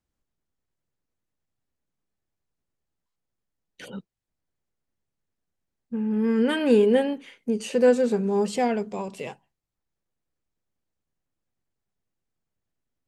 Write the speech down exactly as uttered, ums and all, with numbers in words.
嗯，那你那你吃的是什么馅儿的包子呀？